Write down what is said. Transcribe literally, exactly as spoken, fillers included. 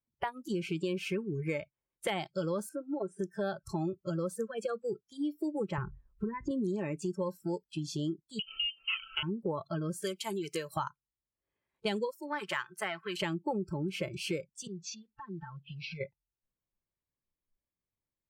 当地时间十五日，在俄罗斯莫斯科同俄罗斯外交部第一副部长弗拉基米尔·基托夫举行第韩国俄罗斯战略对话。两国副外长在会上共同审视近期半岛局势。